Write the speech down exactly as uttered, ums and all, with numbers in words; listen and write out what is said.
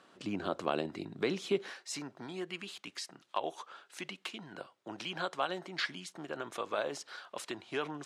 Linhart Valentin. Welche sind mir die wichtigsten, auch für die Kinder? Und Linhart Valentin schließt mit einem Verweis auf den Hirn